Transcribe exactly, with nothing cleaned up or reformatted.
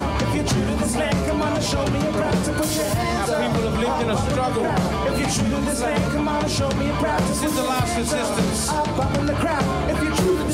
If you're true to this land, come on and show me you're proud to put your hands up. Our people have lived in a struggle. If you're true to this land, come on and show me you're proud to put your hands up. This is the last resistance. Up, up in the crowd. If you're true to